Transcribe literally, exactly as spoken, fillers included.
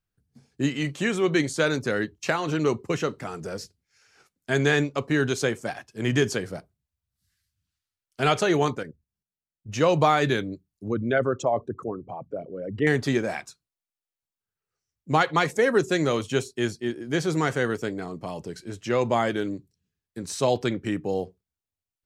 You, you accuse him of being sedentary, challenge him to a push-up contest, and then appeared to say fat. And he did say fat. And I'll tell you one thing. Joe Biden would never talk to Corn Pop that way. I guarantee you that. My my favorite thing, though, is just, is, is this is my favorite thing now in politics, is Joe Biden insulting people